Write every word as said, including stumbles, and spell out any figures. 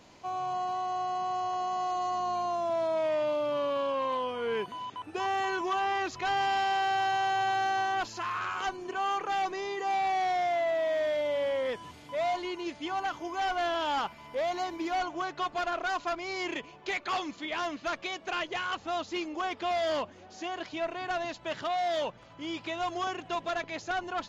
del Huesca, Sandro Ramírez. Él inició la jugada, él envió el hueco para Rafa Mir. ¡Qué confianza, qué trayazo sin hueco! Sergio Herrera despejó y quedó muerto para que Sandro